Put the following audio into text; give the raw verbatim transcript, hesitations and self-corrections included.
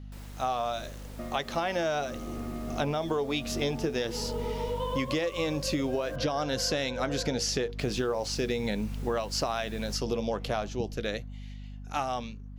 Uh, I kind of, a number of weeks into this, you get into what John is saying. I'm just going to sit because you're all sitting and we're outside and it's a little more casual today. Um,